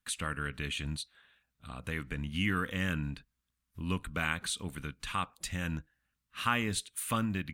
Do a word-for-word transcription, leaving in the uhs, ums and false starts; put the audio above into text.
Kickstarter editions. Uh, they have been year-end look-backs over the top ten highest funded